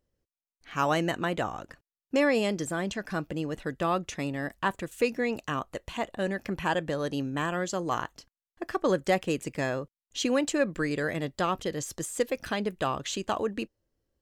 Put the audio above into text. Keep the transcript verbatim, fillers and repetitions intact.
How I Met My Dog. Marianne designed her company with her dog trainer after figuring out that pet owner compatibility matters a lot. A couple of decades ago, she went to a breeder and adopted a specific kind of dog she thought would be